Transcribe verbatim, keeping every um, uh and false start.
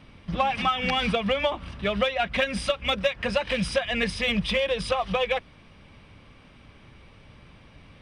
Black man wants a rumour. You're right, I can suck my dick because I can sit in the same chair, it's that big. I